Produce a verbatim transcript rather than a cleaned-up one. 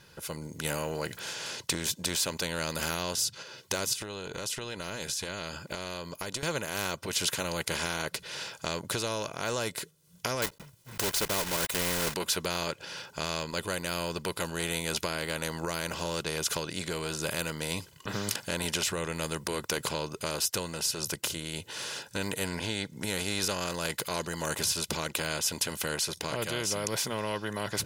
if I'm, you know, like do do something around the house. That's really that's really nice. Yeah, um, I do have an app which is kind of like a hack because uh, I'll I like I like. books about marketing or books about um, like right now the book I'm reading is by a guy named Ryan Holiday. It's called Ego is the Enemy. Mm-hmm. And he just wrote another book that called uh, Stillness is the Key. And and he you know he's on like Aubrey Marcus's podcast and Tim Ferriss's podcast. Oh dude, I listen on Aubrey Marcus